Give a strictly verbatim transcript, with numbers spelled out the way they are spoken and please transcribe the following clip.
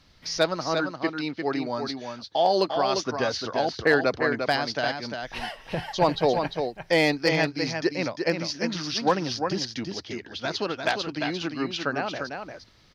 seven hundred fifteen forty-ones all across all the desk. They're all paired up, running fast hacking. So I'm told. So I'm told. And they have these, you know, and these things are just running as disk duplicators. That's what that's what the user groups turn out as.